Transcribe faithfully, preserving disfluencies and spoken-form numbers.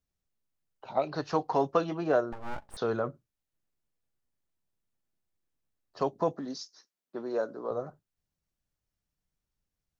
Kanka çok kolpa gibi geldi bu söylem. Çok popülist gibi geldi bana.